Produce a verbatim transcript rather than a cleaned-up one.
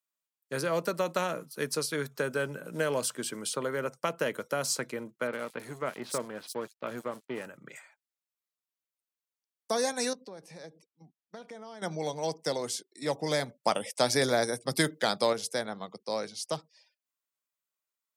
Ja se otetaan tähän itse asiassa yhteyteen neloskysymys. Se oli vielä, että päteekö tässäkin periaate hyvä isomies voittaa hyvän pienen miehen? Tämä on jännä juttu, että, että melkein aina mulla on otteluissa joku lemppari. Tai silleen, että mä tykkään toisesta enemmän kuin toisesta.